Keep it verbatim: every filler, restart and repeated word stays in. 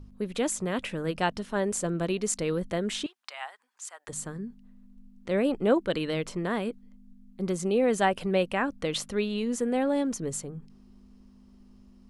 We've just naturally got to find somebody to stay with them sheep, Dad, said the son. There ain't nobody there tonight, and as near as I can make out, there's three ewes and their lambs missing.